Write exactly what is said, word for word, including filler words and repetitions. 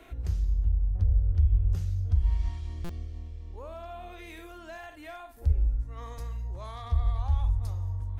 Oh, you let your feet run wild.